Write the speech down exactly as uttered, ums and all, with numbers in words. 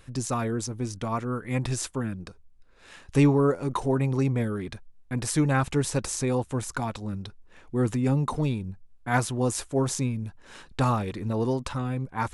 desires of his daughter and his friend. They were accordingly married, and soon after set sail for Scotland, where the young queen, as was foreseen, died in a little time after